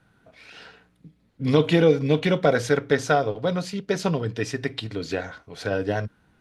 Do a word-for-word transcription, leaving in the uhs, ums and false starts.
No quiero, no quiero parecer pesado. Bueno, sí, peso noventa y siete kilos ya. O sea, ya.